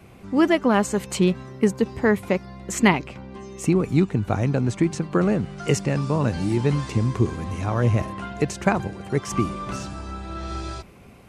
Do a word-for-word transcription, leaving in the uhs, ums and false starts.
with a glass of tea is the perfect snack. See what you can find on the streets of Berlin, Istanbul, and even Thimphu in the hour ahead. It's Travel with Rick Steves.